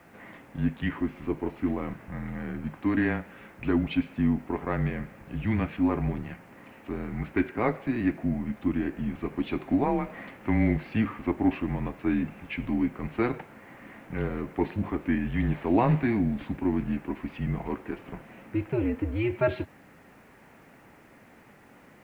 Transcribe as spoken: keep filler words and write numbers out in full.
яких ось запросила Вікторія для участі у програмі «Юна філармонія». Це мистецька акція, яку Вікторія і започаткувала, тому всіх запрошуємо на цей чудовий концерт послухати юні таланти у супроводі професійного оркестру. Вікторія, тоді перше